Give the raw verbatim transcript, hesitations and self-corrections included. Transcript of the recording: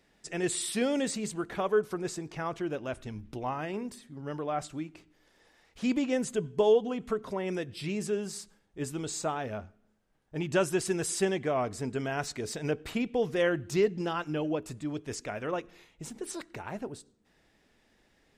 And as soon as he's recovered from this encounter that left him blind, you remember last week, he begins to boldly proclaim that Jesus is the Messiah. And he does this in the synagogues in Damascus. And the people there did not know what to do with this guy. They're like, isn't this a guy that was